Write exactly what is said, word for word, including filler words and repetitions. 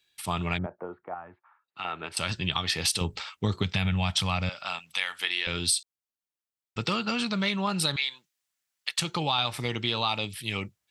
fun when I met those guys. Um, and so I, you know, obviously I still work with them and watch a lot of um, their videos. But those, those are the main ones. I mean, it took a while for there to be a lot of, you know,